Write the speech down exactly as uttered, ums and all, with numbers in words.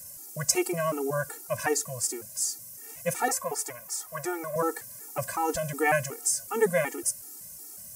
were taking on the work of high school students. If high school students were doing the work of college undergraduates, undergraduates